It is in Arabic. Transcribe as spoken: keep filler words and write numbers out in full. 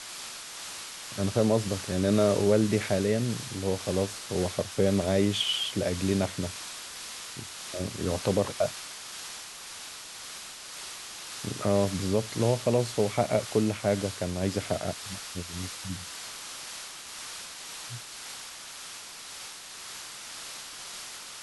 انا فاهم قصدك، يعني انا والدي حاليا اللي هو خلاص هو حرفيا عايش لاجلنا احنا، يعتبر حق. اه بالظبط، اللي هو خلاص هو حقق كل حاجة كان عايز يحققها.